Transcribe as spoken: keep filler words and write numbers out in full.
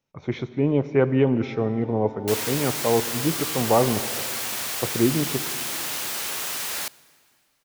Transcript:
Осуществление всеобъемлющего мирного соглашения стало свидетельством важности посреднических